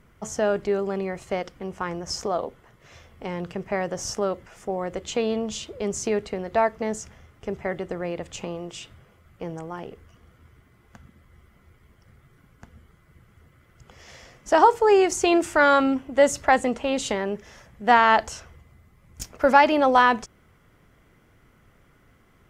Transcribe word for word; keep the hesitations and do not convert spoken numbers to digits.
Also do a linear fit and find the slope, and compare the slope for the change in C O two in the darkness compared to the rate of change in the light. So hopefully you've seen from this presentation that providing a lab